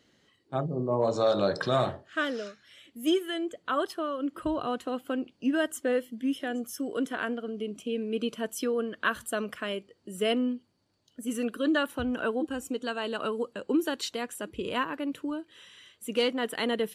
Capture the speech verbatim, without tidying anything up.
Hallo Laura Seiler, klar. Hallo. Sie sind Autor und Co-Autor von über zwölf Büchern zu unter anderem den Themen Meditation, Achtsamkeit, Zen. Sie sind Gründer von Europas mittlerweile Euro- äh, umsatzstärkster P R-Agentur. Sie gelten als einer der